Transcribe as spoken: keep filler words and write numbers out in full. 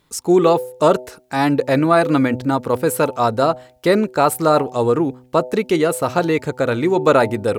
School of earth and ಎನ್ವೈರ್ನಮೆಂಟ್ನ professor ಆದ ಕೆನ್ ಕಾಸ್ಲಾರ್ವ್ ಅವರು ಪತ್ರಿಕೆಯ ಸಹ ಲೇಖಕರಲ್ಲಿ ಒಬ್ಬರಾಗಿದ್ದರು.